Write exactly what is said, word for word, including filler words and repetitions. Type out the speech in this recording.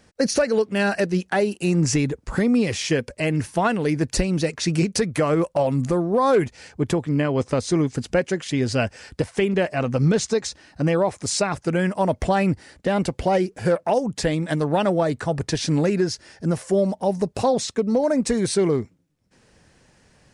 Let's take a look now at the A N Z Premiership, and finally the teams actually get to go on the road. We're talking now with uh, Sulu Fitzpatrick. She is a defender out of the Mystics, and they're off this afternoon on a plane down to play her old team and the runaway competition leaders in the form of the Pulse. Good morning to you, Sulu.